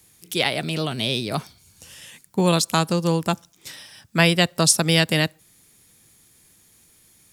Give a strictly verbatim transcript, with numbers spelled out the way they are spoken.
ja milloin ei ole. Kuulostaa tutulta. Mä itse tuossa mietin, että